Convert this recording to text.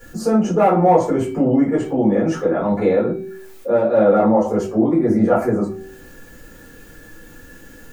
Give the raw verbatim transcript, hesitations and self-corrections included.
Santos dar mostras públicas, pelo menos, se calhar não quer, a, a dar mostras públicas e já fez a